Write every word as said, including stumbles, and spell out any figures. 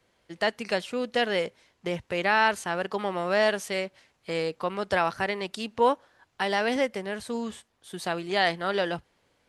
el tactical shooter de, de esperar, saber cómo moverse, eh, cómo trabajar en equipo, a la vez de tener sus, sus habilidades, ¿no? Lo- Los,